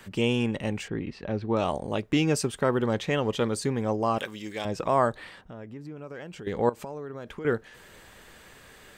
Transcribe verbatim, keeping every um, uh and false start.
gain entries as well. Like being a subscriber to my channel, which I'm assuming a lot of you guys are, uh, gives you another entry, or a follower to my Twitter